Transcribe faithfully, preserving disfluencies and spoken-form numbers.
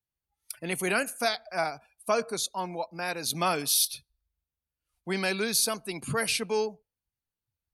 And if we don't fa- uh, focus on what matters most, we may lose something perishable